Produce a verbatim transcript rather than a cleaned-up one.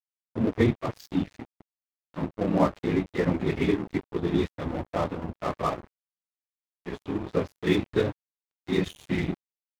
como rei pacífico, não como aquele que era um guerreiro que poderia estar montado num cavalo. Jesus aceita este